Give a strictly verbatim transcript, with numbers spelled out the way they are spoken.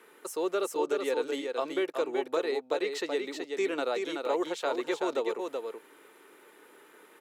ಸೋದರ ಸೋದರಿಯರಲ್ಲಿ ಅಂಬೇಡ್ಕರ್ ಒಬ್ಬರೇ ಪರೀಕ್ಷೆಯಲ್ಲಿ ಉತ್ತೀರ್ಣರಾಗಿ ಪ್ರೌಢಶಾಲೆಗೆ ಹೋದವರು.